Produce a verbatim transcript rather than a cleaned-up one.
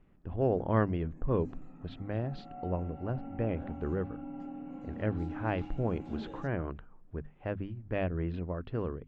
The whole army of Pope was massed along the left bank of the river, and every high point was crowned with heavy batteries of artillery.